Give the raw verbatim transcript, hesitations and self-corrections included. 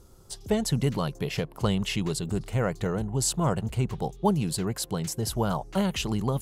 Fans who did like Bishop claimed she was a good character and was smart and capable. One user explains this well. "I actually love